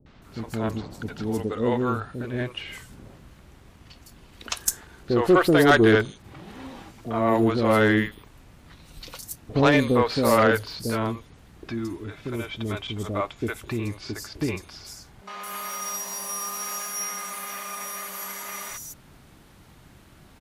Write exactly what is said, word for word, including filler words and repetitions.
Sometimes it's, it's a little bit over an inch. So first thing I did uh, was I planed both sides down to a finished dimension of about fifteen sixteenths.